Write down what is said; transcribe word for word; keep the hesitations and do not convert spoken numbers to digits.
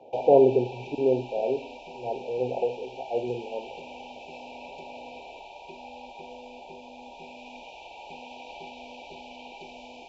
dass man mit den verschiedenen Bands nahm Aaron auch unter eigenem Namen auf.